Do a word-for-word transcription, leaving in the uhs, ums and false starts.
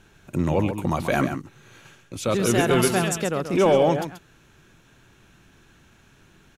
noll komma fem. Så att, du säger de svenska då? Ja.